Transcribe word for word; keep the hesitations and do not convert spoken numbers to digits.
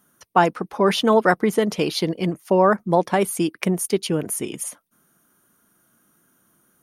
by proportional representation in four multi-seat constituencies.